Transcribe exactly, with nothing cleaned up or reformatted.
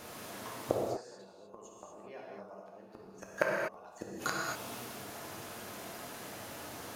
con su familia en un apartamento muy cercano a la C U C A.